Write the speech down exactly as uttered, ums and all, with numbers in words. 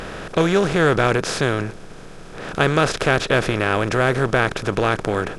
Oh, you'll hear about it soon. I must catch Effie now and drag her back to the blackboard.